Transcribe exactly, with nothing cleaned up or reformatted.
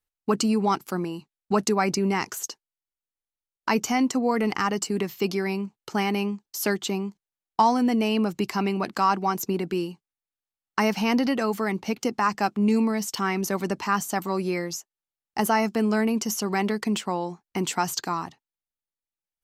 What do you want from me? What do I do next? I tend toward an attitude of figuring, planning, searching, all in the name of becoming what God wants me to be. I have handed it over and picked it back up numerous times over the past several years, as I have been learning to surrender control and trust God.